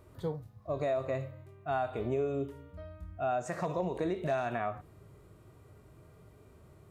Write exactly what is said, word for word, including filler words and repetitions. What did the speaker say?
chung. Ok ok, à, kiểu như à, sẽ không có một cái leader nào